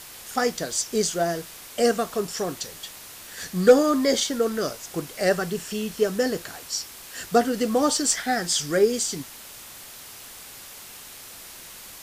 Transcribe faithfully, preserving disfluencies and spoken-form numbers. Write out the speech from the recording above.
fighters Israel ever confronted. No nation on earth could ever defeat the Amalekites, but with the Moses' hands raised in